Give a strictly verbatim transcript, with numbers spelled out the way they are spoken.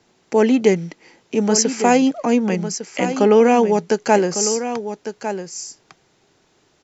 Polident Emulsying Ointment and Colora Water Colours